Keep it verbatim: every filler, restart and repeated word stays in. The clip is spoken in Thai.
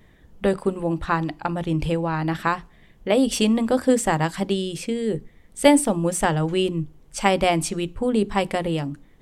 โดยคุณวงศ์พันธ์อมรินทร์เทวานะคะและอีกชิ้นหนึ่งก็คือสารคดีชื่อเส้นสมมุติสารวินชายแดนชีวิตผู้ลี้ภัยกะเหรี่ยง